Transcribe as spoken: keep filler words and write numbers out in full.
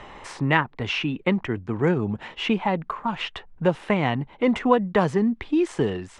snapped as she entered the room. She had crushed the fan into a dozen pieces.